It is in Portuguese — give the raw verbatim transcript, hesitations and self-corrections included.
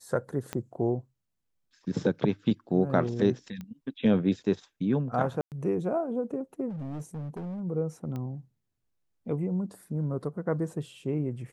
Sacrificou. Se sacrificou, cara. Você, você nunca tinha visto esse filme, Ah, cara? já, de- já, já devo ter visto, não tenho lembrança, não. Eu via muito filme, eu tô com a cabeça cheia de